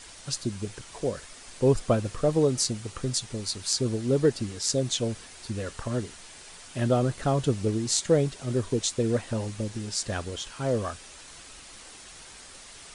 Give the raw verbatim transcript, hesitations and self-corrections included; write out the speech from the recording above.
trusted with the court, both by the prevalence of the principles of civil liberty essential to their party, and on account of the restraint under which they were held by the established hierarchy.